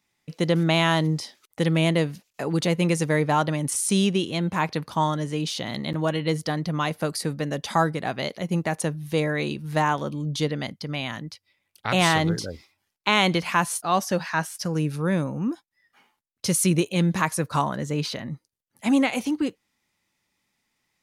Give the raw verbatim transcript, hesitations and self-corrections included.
the demand, the demand of, which I think is a very valid demand, see the impact of colonization and what it has done to my folks who have been the target of it. I think that's a very valid, legitimate demand. Absolutely. And, and it has also has to leave room to see the impacts of colonization. I mean, I think we,